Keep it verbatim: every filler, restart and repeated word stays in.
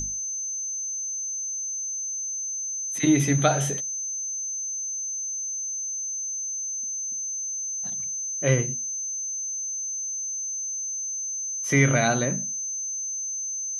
Sí, sí, pasa. Ey, sí, real, ¿eh?